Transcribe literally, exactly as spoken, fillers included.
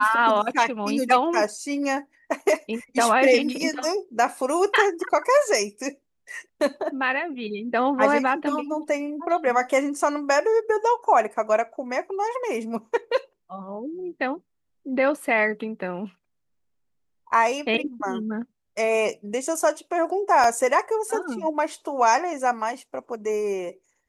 Ah, suco de ótimo. saquinho de Então, caixinha, então a gente, espremido, então, da fruta, de qualquer jeito. maravilha. Então eu A vou gente levar não, também não tem problema. caixinha. Aqui a gente só não bebe bebida alcoólica, agora comer é com nós mesmos. Oh, então, deu certo, então. Aí, Em prima, cima. é, deixa eu só te perguntar, será que você Ah, tinha umas toalhas a mais para poder